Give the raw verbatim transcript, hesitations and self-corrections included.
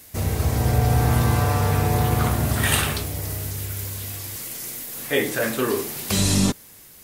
Hey, time to root.